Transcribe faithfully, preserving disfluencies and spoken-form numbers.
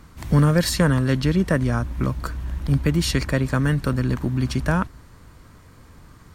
Una versione alleggerita di Adblock impedisce il caricamento delle pubblicità